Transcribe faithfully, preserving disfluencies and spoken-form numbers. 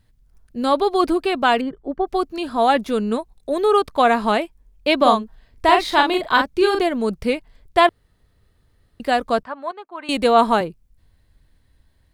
নববধূকে বাড়ির উপপত্নী হওয়ার জন্য অনুরোধ করা হয় এবং তার স্বামীর আত্মীয়দের মধ্যে তার ভূমিকার কথা মনে করিয়ে দেওয়া হয়।